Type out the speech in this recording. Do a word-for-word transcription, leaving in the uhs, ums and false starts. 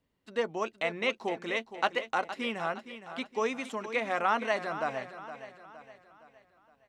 ਦੇ ਬੋਲ ਇੰਨੇ ਖੋਖਲੇ ਅਤੇ ਅਰਥਹੀਣ ਹਨ ਕਿ ਕੋਈ ਵੀ ਸੁਣ ਕੇ ਹੈਰਾਨ ਰਹਿ ਜਾਂਦਾ ਹੈ।